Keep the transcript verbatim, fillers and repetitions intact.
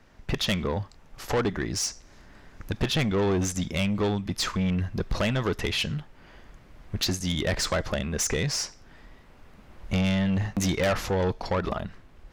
pitch angle of four degrees. The pitch angle is the angle between the plane of rotation, which is the xy plane in this case, and the airfoil chord line.